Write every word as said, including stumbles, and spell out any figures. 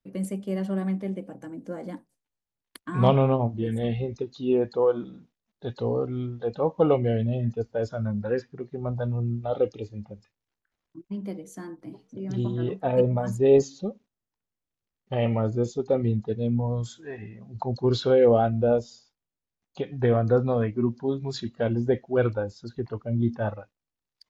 Pensé que era solamente el departamento de allá. No, Ah, no, no, viene gente aquí de todo el, de todo el, de todo Colombia, viene gente hasta de San Andrés, creo que mandan una representante. interesante. Sígueme contando Y un poquito además más. de esto, además de esto también tenemos eh, un concurso de bandas, que- de bandas no, de grupos musicales de cuerda, estos que tocan guitarra.